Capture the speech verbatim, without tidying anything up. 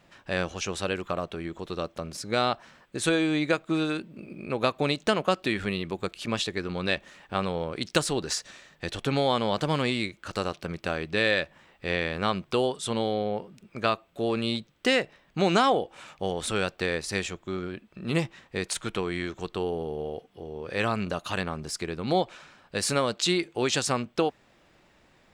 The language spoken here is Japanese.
えー、保証されるからということだったんですが、でそういう医学の学校に行ったのかというふうに僕は聞きましたけどもね、あの行ったそうです。えー、とてもあの頭のいい方だったみたいで、えー、なんとその学校に行ってもうなおそうやって聖職にね就くということを選んだ彼なんですけれども、すなわちお医者さんと